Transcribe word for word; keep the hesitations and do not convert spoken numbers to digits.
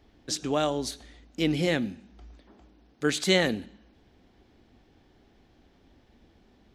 dwells in him. Verse ten.